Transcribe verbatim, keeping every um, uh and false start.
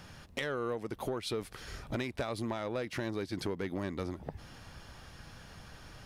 error over the course of an eight thousand mile leg translates into a big win, doesn't it?